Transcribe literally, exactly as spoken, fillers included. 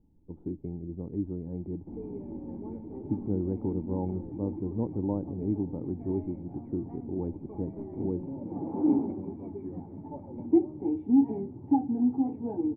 Seeking, it is not easily angered, keeps no record of wrongs. Love does not delight in evil, but rejoices with the truth. It always protects, always. This station is Tottenham Court Road.